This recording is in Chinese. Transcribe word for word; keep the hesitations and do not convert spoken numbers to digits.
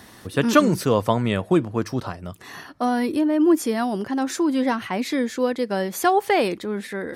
有些政策方面会不会出台呢？呃，因为目前我们看到数据上还是说这个消费就是